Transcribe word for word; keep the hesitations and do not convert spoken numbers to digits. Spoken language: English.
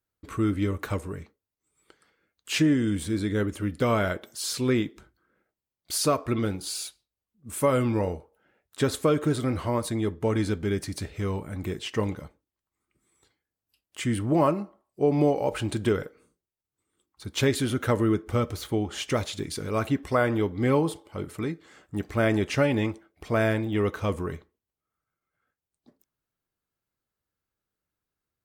improve your recovery. Choose, is it going to be through diet, sleep, supplements, foam roll? Just focus on enhancing your body's ability to heal and get stronger. Choose one or more option to do it. So chase this recovery with purposeful strategy. So like you plan your meals, hopefully, and you plan your training, plan your recovery.